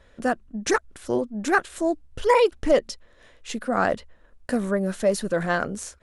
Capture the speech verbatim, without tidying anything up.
"That dreadful, dreadful plague pit!" she cried, covering her face with her hands.